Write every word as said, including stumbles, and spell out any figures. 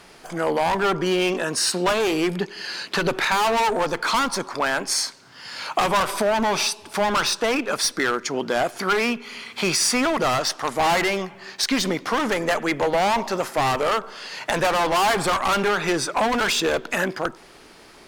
no longer being enslaved to the power or the consequence of our former, former state of spiritual death. Three, he sealed us, providing, excuse me, proving that we belong to the Father and that our lives are under his ownership and protection.